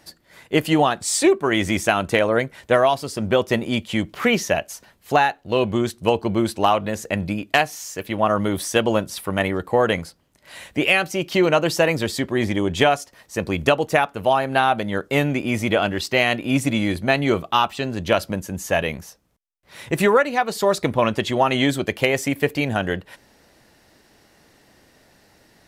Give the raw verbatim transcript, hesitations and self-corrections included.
If you want super easy sound tailoring, there are also some built-in E Q presets. Flat, low boost, vocal boost, loudness, and D S if you want to remove sibilance from any recordings. The amps, E Q, and other settings are super easy to adjust. Simply double tap the volume knob and you're in the easy to understand, easy to use menu of options, adjustments, and settings. If you already have a source component that you want to use with the K S E fifteen hundred,